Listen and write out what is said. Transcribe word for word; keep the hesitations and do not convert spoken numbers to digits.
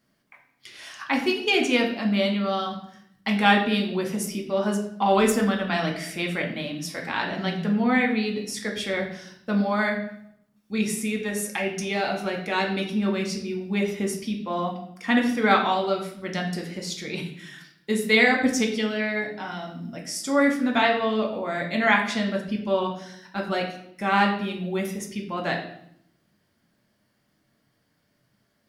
I think the idea of Emmanuel and God being with his people has always been one of my like favorite names for God. And like the more I read scripture, the more we see this idea of like God making a way to be with his people kind of throughout all of redemptive history. Is there a particular um, like story from the Bible or interaction with people of like God being with his people that